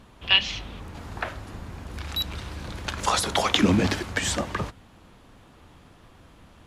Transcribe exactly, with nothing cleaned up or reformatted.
Passe. Phrase de trois kilomètres, fait plus simple.